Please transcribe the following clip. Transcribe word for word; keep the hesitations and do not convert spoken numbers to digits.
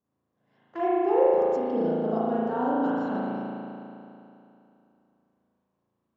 I am very particular about my Dal Makhani.